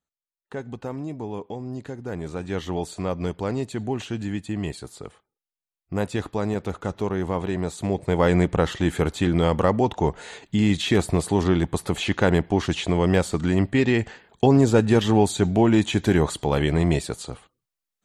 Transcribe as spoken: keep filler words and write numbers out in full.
Как бы там ни было, он никогда не задерживался на одной планете больше девяти месяцев. На тех планетах, которые во время смутной войны прошли фертильную обработку и честно служили поставщиками пушечного мяса для империи, он не задерживался более четырех с половиной месяцев.